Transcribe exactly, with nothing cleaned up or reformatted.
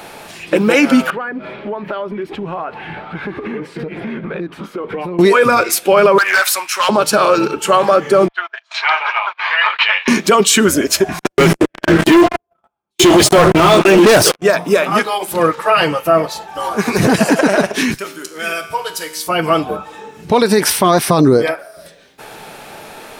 And maybe Crime one thousand is too hard. It's so, spoiler, spoiler, when you have some trauma, t- trauma, don't do this. No, no, no. Okay. Don't choose it. Should we start now? Then yes. Yeah, yeah. You go for a Crime one thousand. No. Don't do it. Uh, Politics five hundred. Politics five hundred. Yeah.